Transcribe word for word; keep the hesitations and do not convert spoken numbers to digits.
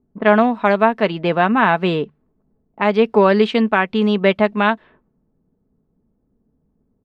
ત્રણો હળવા કરી દેવામાં આવે. આજે કોએલિશન પાર્ટીની બેઠકમાં